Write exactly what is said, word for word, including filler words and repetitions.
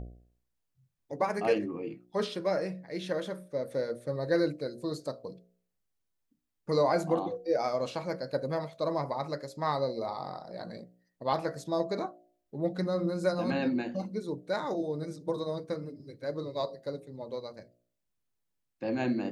وبعد كده ايوه ايوه. خش بقى ايه، عيش يا باشا في في في مجال الت- الفول ستاك كله. ولو عايز برضو اه ايه ارشح لك اكاديميه محترمه، هبعت لك اسمها على ال... يعني هبعت لك اسمها وكده. وممكن ننزل انا وانت تمام ماشي. نحجز وبتاع، وننزل برضو انا وانت نتقابل ونقعد نتكلم في الموضوع ده تاني. تمام ماشي.